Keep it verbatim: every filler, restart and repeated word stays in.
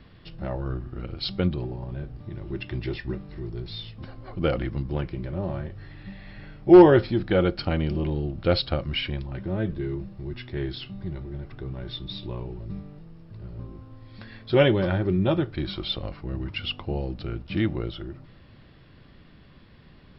power uh, spindle on it, you know, which can just rip through this without even blinking an eye. Or if you've got a tiny little desktop machine like I do, in which case, you know, we're going to have to go nice and slow. And, uh, so anyway, I have another piece of software which is called uh, GWizard.